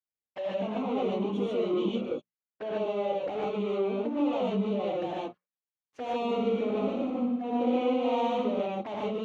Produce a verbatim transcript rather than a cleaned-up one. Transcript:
Estamos hablando mucho de dígitos, pero a lo que yo como la verdad, o sea, los dígitos no